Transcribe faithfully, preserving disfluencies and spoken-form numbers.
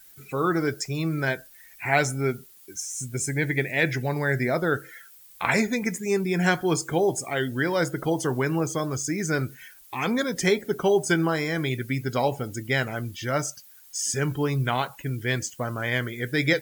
defer to the team that has the the significant edge one way or the other. I think it's the Indianapolis Colts. I realize the Colts are winless on the season. I'm going to take the Colts in Miami to beat the Dolphins. Again, I'm just simply not convinced by Miami. If they get